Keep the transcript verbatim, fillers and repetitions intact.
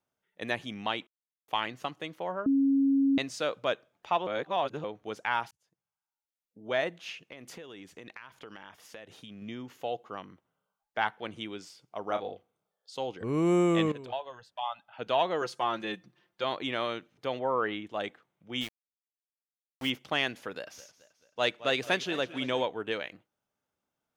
and that he might find something for her. And so, but Pablo was asked, Wedge Antilles in Aftermath said he knew Fulcrum back when he was a rebel soldier. Ooh. And Hidalgo respond Hidalgo responded, "Don't you know? Don't worry. Like we we've planned for this. Like like essentially like we know what we're doing."